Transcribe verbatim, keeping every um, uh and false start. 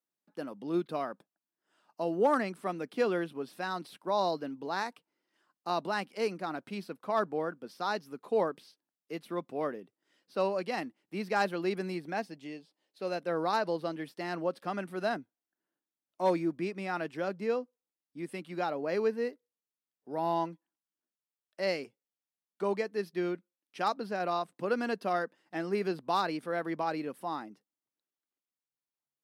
in a blue tarp. A warning from the killers was found scrawled in black, uh, blank ink on a piece of cardboard besides the corpse, it's reported. So again, these guys are leaving these messages so that their rivals understand what's coming for them. Oh, you beat me on a drug deal? You think you got away with it? Wrong. Hey, go get this dude, chop his head off, put him in a tarp, and leave his body for everybody to find.